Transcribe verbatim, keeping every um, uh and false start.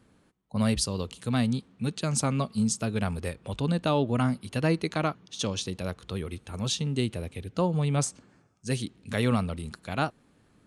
このエピソードを聞く前にむっちゃんさんのインスタグラムで元ネタをご覧いただいてから視聴していただくとより楽しんでいただけると思います。ぜひ概要欄のリンクから